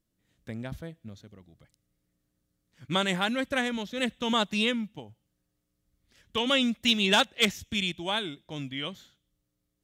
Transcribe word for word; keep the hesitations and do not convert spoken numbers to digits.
Tenga fe, no se preocupe. Manejar nuestras emociones toma tiempo. Toma intimidad espiritual con Dios.